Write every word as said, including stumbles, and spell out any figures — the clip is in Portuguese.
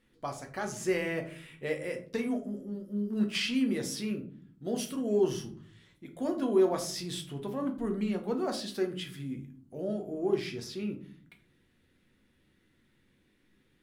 Passa Cazé, é, é, tem um, um, um time, assim, monstruoso. E quando eu assisto, tô falando por mim, quando eu assisto a M T V hoje, assim...